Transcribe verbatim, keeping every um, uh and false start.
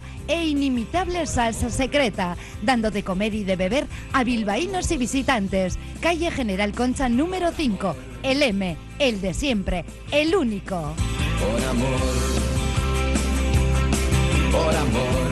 e inimitable salsa secreta, dando de comer y de beber a bilbaínos y visitantes. Calle General Concha número cinco, el M, el de siempre, el único. Por amor, por amor.